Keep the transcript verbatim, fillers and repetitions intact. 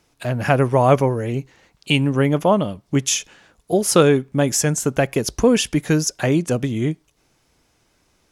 and had a rivalry in Ring of Honor, which also makes sense that that gets pushed because A E W